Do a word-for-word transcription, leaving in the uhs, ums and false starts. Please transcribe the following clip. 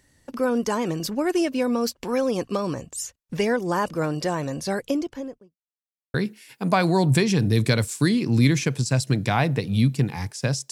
Lab-grown diamonds worthy of your most brilliant moments. Their lab-grown diamonds are independently... And by World Vision, they've got a free leadership assessment guide that you can access